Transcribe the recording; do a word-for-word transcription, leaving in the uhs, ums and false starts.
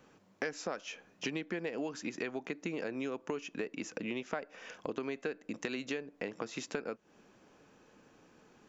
As such, Juniper Networks is advocating a new approach that is unified, automated, intelligent, and consistent